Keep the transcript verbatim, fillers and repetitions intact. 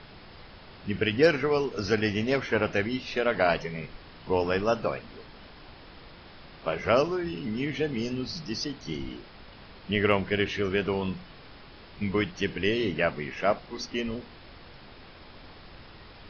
не придерживал заледеневшее ротовище рогатины голой ладонью. «Пожалуй, ниже минус десяти», — негромко решил ведун. «Будь теплее, я бы и шапку скинул».